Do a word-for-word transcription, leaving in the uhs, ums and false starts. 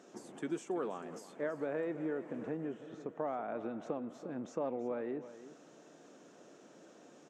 to the shorelines. Our behavior continues to surprise in some in subtle ways.